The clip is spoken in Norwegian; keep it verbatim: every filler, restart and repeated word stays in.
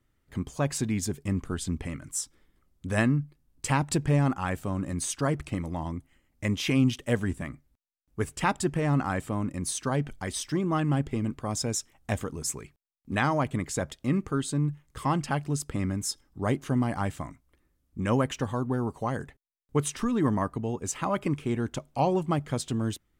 Complexities of in-person payments. Then, Tap to Pay on iPhone and Stripe came along and changed everything. With Tap to Pay on iPhone and Stripe, I streamlined my payment process effortlessly. Now I can accept in-person, contactless payments right from my iPhone. No extra hardware required. What's truly remarkable is how I can cater to all of my customers